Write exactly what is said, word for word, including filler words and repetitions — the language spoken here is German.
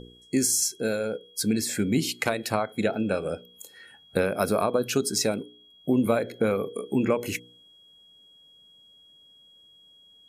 ist äh, zumindest für mich kein Tag wie der andere. Äh, also Arbeitsschutz ist ja ein unweit, äh, unglaublich